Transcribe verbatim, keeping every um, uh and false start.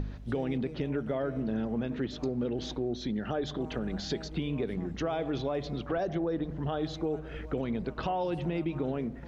going into kindergarten, elementary school, middle school, senior high school, turning sixteen, getting your driver's license, graduating from high school, going into college maybe, going